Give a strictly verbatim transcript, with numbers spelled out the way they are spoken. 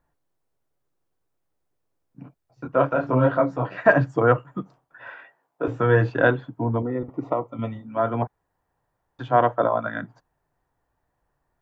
بس انت رحت ألف وتمنمية وخمسة وكان صغير. بس ماشي، ألف وتمنمية وتسعة وتمانين معلومة مش هعرفها لو انا يعني.